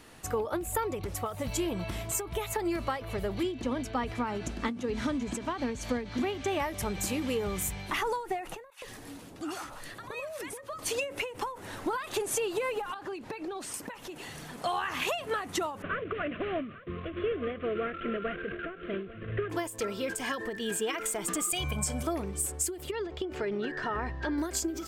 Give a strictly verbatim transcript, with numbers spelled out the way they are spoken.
School on Sunday the twelfth of June, so get on your bike for the We Jaunt bike ride and join hundreds of others for a great day out on two wheels. Hello there, can I... Am I invisible to you people? Well, I can see you, you ugly big-nosed spicky. Oh, I hate my job. I'm going home. If you live or work in the west of Scotland, ScotWest are here to help with easy access to savings and loans. So if you're looking for a new car, a much-needed